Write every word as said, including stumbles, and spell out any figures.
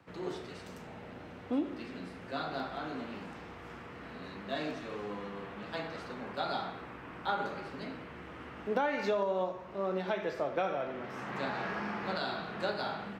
どうしてそのががあるのに、大乗に入った人もががあるわけですね。大乗に入った人はががあります。がまだがが